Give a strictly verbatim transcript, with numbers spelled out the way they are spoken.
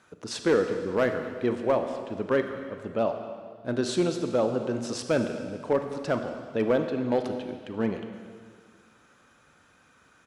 But the spirit of the writer give wealth to the breaker of the bell. And as soon as the bell had been suspended in the court of the temple, they went in multitude to ring it.